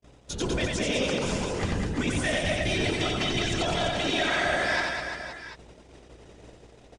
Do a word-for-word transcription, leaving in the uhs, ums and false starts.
Stupidity! We said